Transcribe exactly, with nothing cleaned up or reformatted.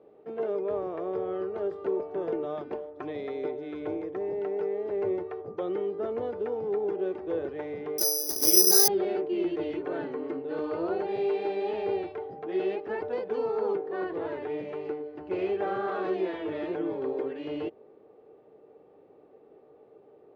नवाण सुखना स्नेही रे बंधन दूर करे विमल गिरि बंदो रे देखत दुख भरे के रायण रूढ़ी